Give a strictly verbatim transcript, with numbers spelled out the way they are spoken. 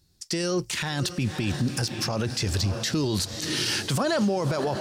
still can't be beaten as productivity tools. To find out more about what